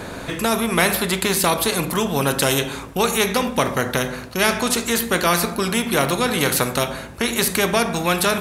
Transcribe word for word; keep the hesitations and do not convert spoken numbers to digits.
जितना भी men's physique के हिसाब से इम्प्रूव होना चाहिए वो एकदम परफेक्ट है। तो यहाँ कुछ इस प्रकार से कुलदीप यादव का रिएक्शन था। फिर इसके बाद भुवन चंद्र